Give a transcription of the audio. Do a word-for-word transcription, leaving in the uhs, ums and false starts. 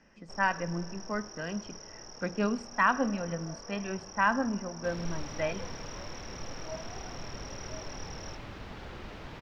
sabe, é muito importante, porque eu estava me olhando no espelho, eu estava me julgando mais velha.